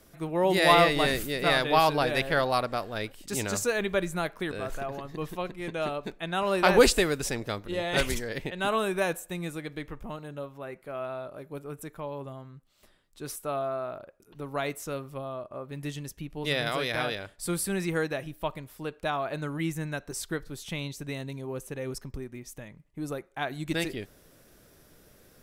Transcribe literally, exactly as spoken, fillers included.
The World yeah, Wildlife yeah, yeah, yeah, yeah, wildlife. Yeah, they yeah. care a lot about like just, you know. Just so anybody's not clear about that one, but fucking uh, and not only that, I wish they were the same company. Yeah, that'd be great. And not only that, Sting is like a big proponent of like uh like what what's it called um. just uh the rights of uh of indigenous peoples. Yeah, and oh like yeah, that. yeah. So as soon as he heard that, he fucking flipped out, and the reason that the script was changed to the ending it was today was completely Sting. He was like, uh, "You get Thank to." you.